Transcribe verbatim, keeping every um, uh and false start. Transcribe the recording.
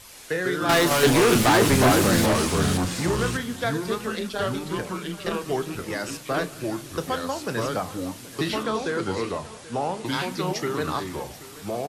Fairy life. You're vibing with You remember you got to take your H I V test. Important, yes, but the fun moment is gone. Did you know there's a long-acting treatment option?